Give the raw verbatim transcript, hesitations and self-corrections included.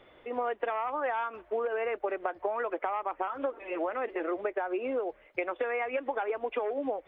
del trabajo ya pude ver por el balcón lo que estaba pasando, que bueno, el derrumbe que ha habido, que no se veía bien porque había mucho humo